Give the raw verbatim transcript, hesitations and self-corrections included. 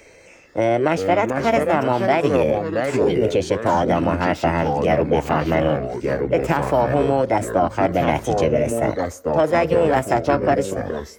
مشورت کار زمانبریه. طول میکشه تا آدم ها حرف همدیگر رو بفهمن و به تفاهم و دست آخر به نتیجه برسن. تازه اگه اون وسط ها کارشون